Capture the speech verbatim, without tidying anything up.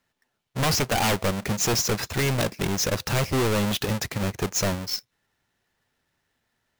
Most of the album consists of three medleys of tightly arranged interconnected songs.